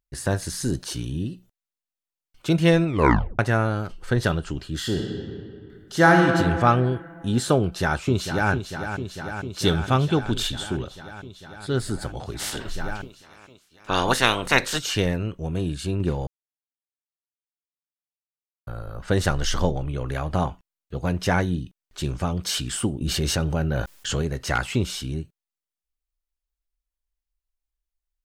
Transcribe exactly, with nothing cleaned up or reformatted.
三十四集。今天大家分享的主题是嘉义警方移送假讯息案，检方又不起诉了，这是怎么回事啊？我想在之前我们已经有呃分享的时候，我们有聊到有关嘉义警方起诉一些相关的所谓的假讯息